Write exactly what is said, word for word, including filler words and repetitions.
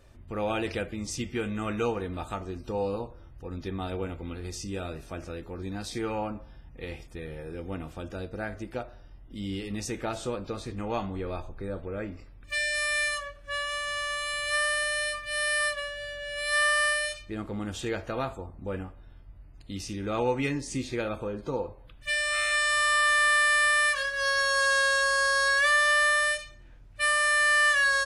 probable que al principio no logren bajar del todo por un tema de, bueno, como les decía, de falta de coordinación, este, de, bueno, falta de práctica, y en ese caso entonces no va muy abajo, queda por ahí. ¿Vieron cómo no llega hasta abajo? Bueno, y si lo hago bien, sí llega abajo del todo.